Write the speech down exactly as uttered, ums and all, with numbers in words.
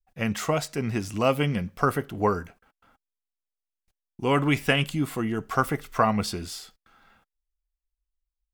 and trust in his loving and perfect word. Lord, we thank you for your perfect promises.